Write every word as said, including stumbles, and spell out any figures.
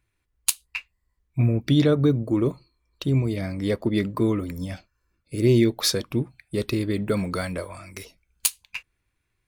Mu mupiira gw'eggulo ttiimu yange yakubye ggoolo nnya era ey'okusatu yateebeddwa muganda wange.